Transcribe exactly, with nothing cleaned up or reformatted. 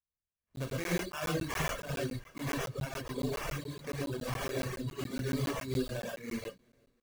The parents are in the